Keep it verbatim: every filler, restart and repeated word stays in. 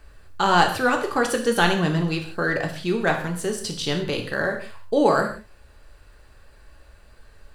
Uh, throughout the course of Designing Women, we've heard a few references to Jim Bakker or